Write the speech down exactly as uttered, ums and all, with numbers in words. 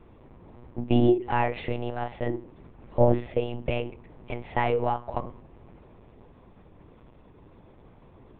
B. R. Srinivasan, Jose Beg, and Sai Wah Kwang.